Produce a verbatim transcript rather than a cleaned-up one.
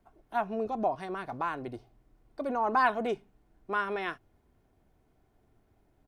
อ่ะมึงก็บอกให้มากลับบ้านไปดิก็ไปนอนบ้านเขาดิมาทำไมอ่ะ